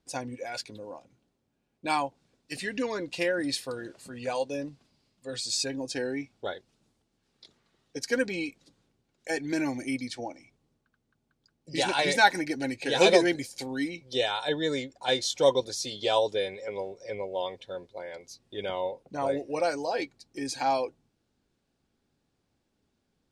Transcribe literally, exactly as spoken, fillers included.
time you'd ask him to run. Now, if you're doing carries for, for Yeldon versus Singletary, right, it's going to be at minimum eighty twenty. He's yeah, not, I, he's not going to get many carries. Yeah, He'll get maybe three. Yeah, I really I struggle to see Yeldon in the in the long term plans. You know. Now, like, what I liked is how